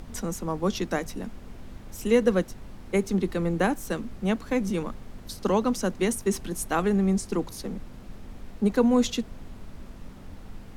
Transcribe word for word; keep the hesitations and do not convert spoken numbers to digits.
на самого читателя. Следовать этим рекомендациям необходимо в строгом соответствии с представленными инструкциями. Никому из читателей